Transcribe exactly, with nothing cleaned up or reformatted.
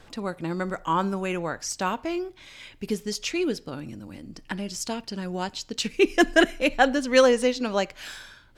to work. And I remember on the way to work stopping because this tree was blowing in the wind. And I just stopped and I watched the tree. And then I had this realization of like,